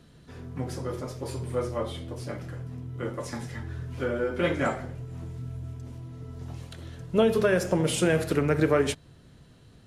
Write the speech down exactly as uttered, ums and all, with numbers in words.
mógł sobie w ten sposób wezwać pacjentkę, pacjentkę, pielęgniarkę. No i tutaj jest pomieszczenie, w którym nagrywaliśmy